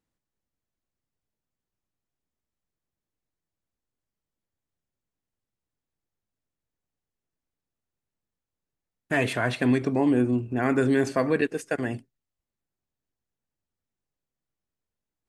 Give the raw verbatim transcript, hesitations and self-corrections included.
É, churrasco é muito bom mesmo. É uma das minhas favoritas também.